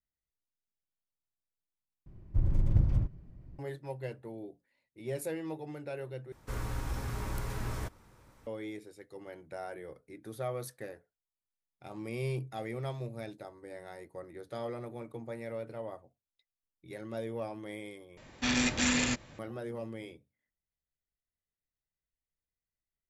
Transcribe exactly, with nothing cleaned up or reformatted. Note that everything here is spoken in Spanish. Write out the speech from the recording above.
Mismo que tú, y ese mismo comentario que tú yo hice, ese comentario, y tú sabes que a mí había una mujer también ahí cuando yo estaba hablando con el compañero de trabajo, y él me dijo a mí, él me dijo a mí,